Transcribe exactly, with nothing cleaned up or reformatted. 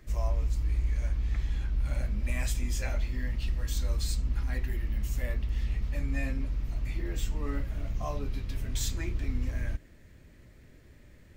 follows the uh, uh, nasties out here and keep ourselves hydrated and fed. And then here's where uh, all of the different sleeping uh,